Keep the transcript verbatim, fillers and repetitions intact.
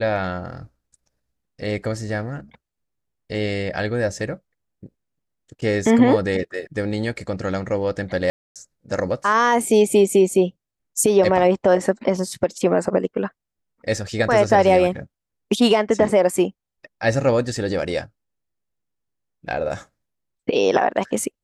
la, eh, ¿cómo se llama? Eh, algo de acero, que es Ujú. como de, de, de un niño que controla un robot en peleas de robots. Ah, sí, sí, sí, sí. Sí, yo me la Epa, he visto, eso, eso es súper chiva esa película. eso, Gigantes de Pues Acero se estaría llama, bien. creo. Gigantes de Sí, acero, sí. a ese robot yo sí lo llevaría, la verdad. Sí, la verdad es que sí.